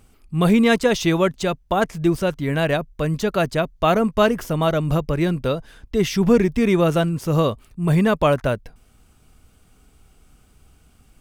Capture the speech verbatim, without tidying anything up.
महिन्याच्या शेवटच्या पाच दिवसात येणाऱ्या पंचकाच्या पारंपारिक समारंभापर्यंत ते शुभ रीतिरिवाजांसह महिना पाळतात.